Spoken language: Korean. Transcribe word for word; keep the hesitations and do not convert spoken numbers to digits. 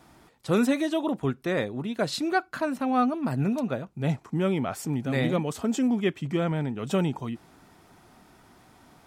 전 세계적으로 볼 때 우리가 심각한 상황은 맞는 건가요? 네, 분명히 맞습니다. 네. 우리가 뭐 선진국에 비교하면 여전히 거의